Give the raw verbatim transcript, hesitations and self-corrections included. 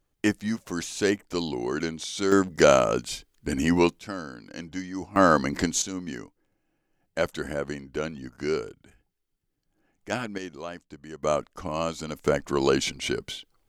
If you forsake the Lord and serve gods, then he will turn and do you harm and consume you, after having done you good. God made life to be about cause and effect relationships.